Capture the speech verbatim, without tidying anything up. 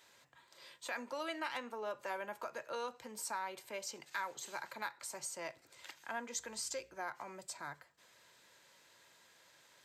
So I'm gluing that envelope there, and I've got the open side facing out so that I can access it. And I'm just going to stick that on my tag.